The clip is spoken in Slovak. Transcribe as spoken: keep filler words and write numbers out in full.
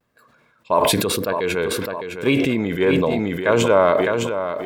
Chlapci, to sú také, že tri týmy v jednom. Každá, každá